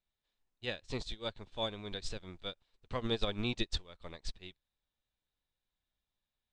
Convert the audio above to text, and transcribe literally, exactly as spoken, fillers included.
Yeah, it seems to be working fine in Windows seven, but the problem is I need it to work on X P.